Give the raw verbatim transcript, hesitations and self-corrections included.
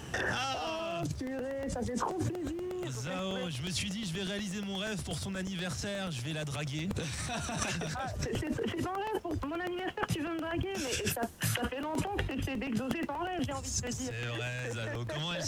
Ah, purée, ça fait trop plaisir. Zao, je me suis dit, je vais réaliser mon rêve pour son anniversaire, je vais la draguer. Ah, c'est, c'est, c'est ton rêve pour mon anniversaire, tu veux me draguer, mais ça, ça fait longtemps que tu essaies d'exaucer ton rêve, j'ai envie de te dire. C'est vrai, Zao. Comment elle